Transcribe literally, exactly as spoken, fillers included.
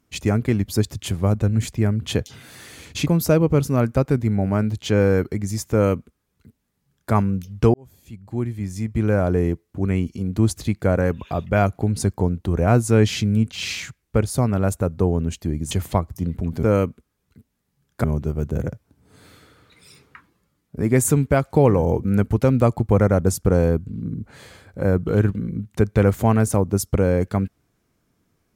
Știam că îi lipsește ceva, dar nu știam ce. Și cum să aibă personalitate din moment ce există cam două figuri vizibile ale unei industrii care abia acum se conturează și nici persoanele astea două nu știu exact ce fac din punctul meu de vedere. Adică sunt pe acolo, ne putem da cu părerea despre telefoane sau despre cam